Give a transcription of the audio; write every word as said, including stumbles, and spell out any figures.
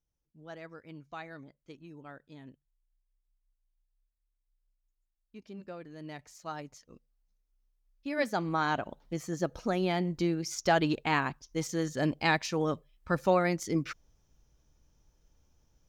whatever environment that you are in. You can go to the next slide. So here is a model. This is a plan, do, study, act. This is an actual performance improvement.